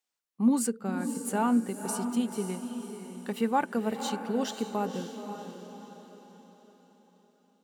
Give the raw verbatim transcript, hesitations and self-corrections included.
Музыка, официанты, посетители. Кофеварка ворчит, ложки падают.